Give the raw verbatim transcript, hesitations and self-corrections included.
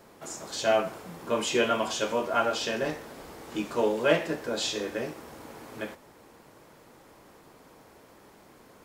אז עכשיו, במקום שיהיו לה מחשבות על השלט, היא קוראת את השלט,